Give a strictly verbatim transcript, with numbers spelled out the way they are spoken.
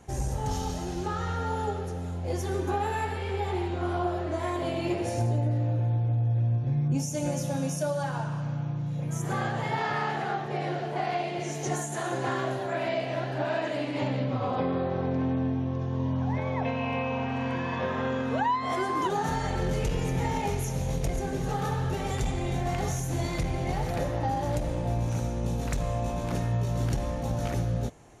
You sing this for me so loud. It's not that I don't feel the pain, it's just I'm not afraid of hurting anymore. And the blood in these veins isn't pumping any less than it ever has.